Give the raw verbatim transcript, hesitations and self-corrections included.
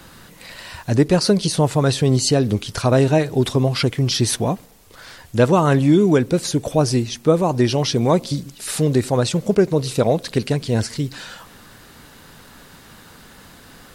À des personnes qui sont en formation initiale, donc qui travailleraient autrement chacune chez soi, d'avoir un lieu où elles peuvent se croiser. Je peux avoir des gens chez moi qui font des formations complètement différentes, quelqu'un qui est inscrit